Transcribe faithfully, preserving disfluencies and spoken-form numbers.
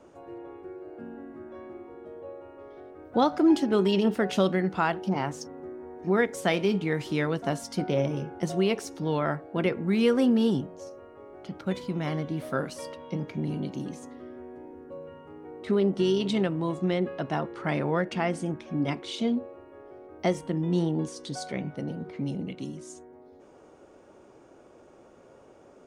Welcome to the Leading for Children podcast. We're excited you're here with us today as we explore what it really means to put humanity first in communities, to engage in a movement about prioritizing connection as the means to strengthening communities.